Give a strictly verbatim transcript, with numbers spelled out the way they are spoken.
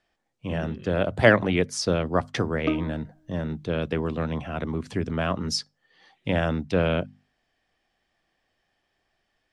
And uh, apparently it's uh, rough terrain, and, and uh, they were learning how to move through the mountains. And uh,